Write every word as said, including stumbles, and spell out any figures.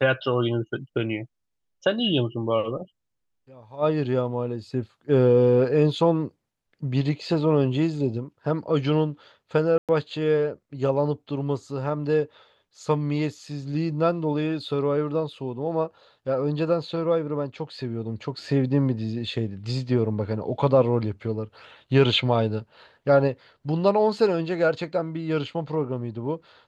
tiyatro oyunu dö- dönüyor. Sen ne izliyor musun bu aralar? Ya hayır ya maalesef. Ee, en son bir iki sezon önce izledim. Hem Acun'un Fenerbahçe'ye yalanıp durması hem de samimiyetsizliğinden dolayı Survivor'dan soğudum ama ya önceden Survivor'ı ben çok seviyordum. Çok sevdiğim bir dizi şeydi. Dizi diyorum bak hani o kadar rol yapıyorlar. Yarışmaydı. Yani bundan on sene önce gerçekten bir yarışma programıydı bu.